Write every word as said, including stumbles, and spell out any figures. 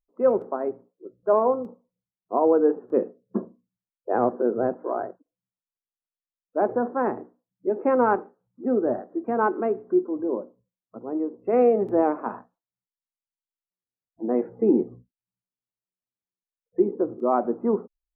still fight with stones or with his fist. Cal says, that's right. That's a fact. You cannot do that. You cannot make people do it. But when you change their heart, and they feel the peace of God that you